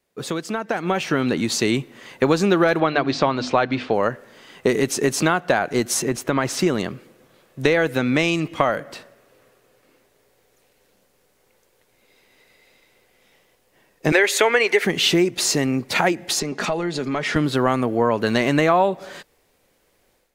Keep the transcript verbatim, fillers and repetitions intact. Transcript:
So it's not that mushroom that you see. It wasn't the red one that we saw on the slide before. It's, it's not that. It's, it's the mycelium. They are the main part. And there's so many different shapes and types and colors of mushrooms around the world. And they, and they all